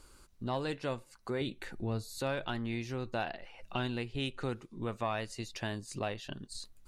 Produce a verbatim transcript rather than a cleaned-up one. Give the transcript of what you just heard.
Knowledge of Greek was so unusual that only he could revise his translations.